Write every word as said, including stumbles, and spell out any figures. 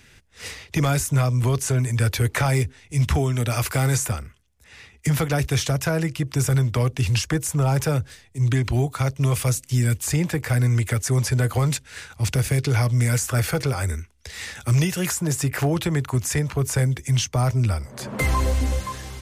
Die meisten haben Wurzeln in der Türkei, in Polen oder Afghanistan. Im Vergleich der Stadtteile gibt es einen deutlichen Spitzenreiter. In Billbrook hat nur fast jeder Zehnte keinen Migrationshintergrund. Auf der Veddel haben mehr als drei Viertel einen. Am niedrigsten ist die Quote mit gut zehn Prozent in Spadenland.